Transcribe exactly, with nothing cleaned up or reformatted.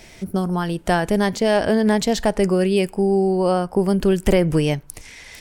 normalitate, în, acea, în aceeași categorie cu uh, cuvântul trebuie.